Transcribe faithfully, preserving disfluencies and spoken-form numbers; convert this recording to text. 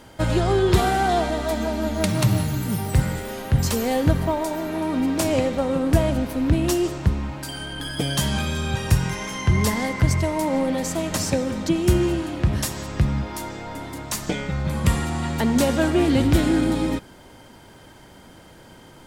Your love telephone never rang for me. Like a stone I sank so deep, I never really knew